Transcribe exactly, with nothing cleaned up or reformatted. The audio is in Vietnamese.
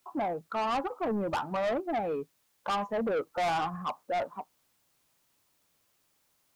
Này có rất là nhiều bạn mới này, con sẽ được, ờ, học, ờ, học